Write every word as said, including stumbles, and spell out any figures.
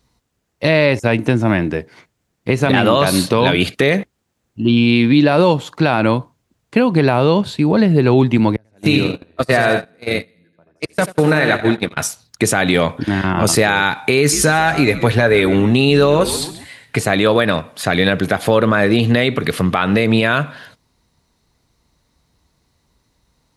Esa, intensamente. Esa me La dos, ¿la encantó. viste? Y vi la dos, claro. Creo que la dos igual es de lo último que ha salido Sí, o de sea, eh, esa fue una de las últimas que salió. O Ah, ok. sea, esa y después la de Unidos, que salió, bueno, salió en la plataforma de Disney porque fue en pandemia.